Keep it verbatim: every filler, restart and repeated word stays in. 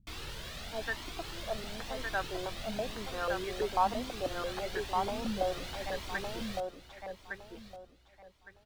A messenger uses auto mode, uses auto mode, transportation.